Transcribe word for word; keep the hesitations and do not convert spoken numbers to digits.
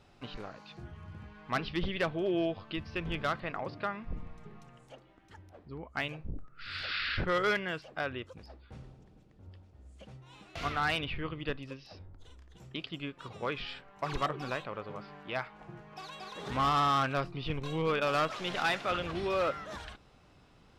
nicht leid. Mann, ich will hier wieder hoch. Gibt's denn hier gar keinen Ausgang? So ein schönes Erlebnis. Oh nein, ich höre wieder dieses eklige Geräusch. Oh, hier war doch eine Leiter oder sowas. Ja. Mann, lasst mich in Ruhe. Lasst mich einfach in Ruhe.